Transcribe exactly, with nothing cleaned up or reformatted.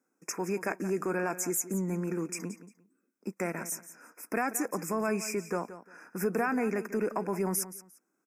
człowieka i jego relacje z innymi ludźmi. I teraz w pracy odwołaj się do wybranej lektury obowiązkowej,